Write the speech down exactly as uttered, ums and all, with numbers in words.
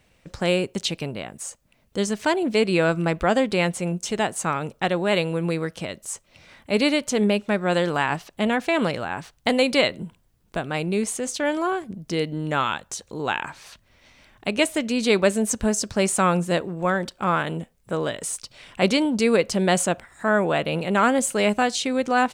play the chicken dance. There's a funny video of my brother dancing to that song at a wedding when we were kids. I did it to make my brother laugh and our family laugh, and they did. But my new sister-in-law did not laugh. I guess the D J wasn't supposed to play songs that weren't on the list. I didn't do it to mess up her wedding, and honestly, I thought she would laugh